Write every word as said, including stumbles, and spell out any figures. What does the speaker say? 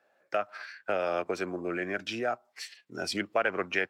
uh, cosa è il mondo dell'energia, uh, sviluppare progetti